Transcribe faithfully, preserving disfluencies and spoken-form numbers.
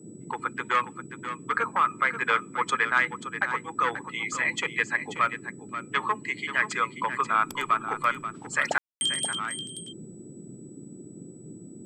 Cổ phần tương đương, cổ phần tương đương với các khoản vay từ đợt một cho đến nay, ai có nhu cầu thì sẽ chuyển tiền thành cổ phần. Nếu không thì khi nhà trường có phương án như bán cổ phần sẽ trả lại.